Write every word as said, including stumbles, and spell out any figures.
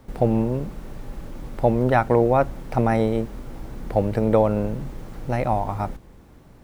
ผมผมอยากรู้ว่าทำไมผมถึงโดนไล่ออกอะครับ